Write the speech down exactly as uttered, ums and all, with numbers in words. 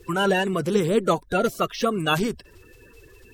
रुग्णालयांमधले हे डॉक्टर सक्षम नाहीत.